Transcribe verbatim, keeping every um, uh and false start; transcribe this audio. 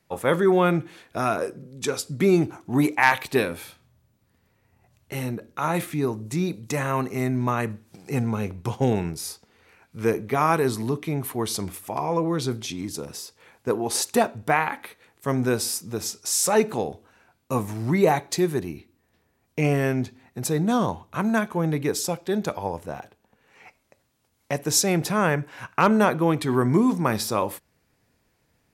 everyone uh, just being reactive. And I feel deep down in my in my bones that God is looking for some followers of Jesus that will step back from this, this cycle of reactivity and, and say, no, I'm not going to get sucked into all of that. At the same time, I'm not going to remove myself